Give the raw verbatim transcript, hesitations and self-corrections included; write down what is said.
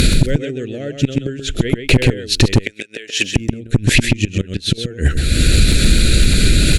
Where there were large numbers, great care was taken that there should be no confusion or disorder.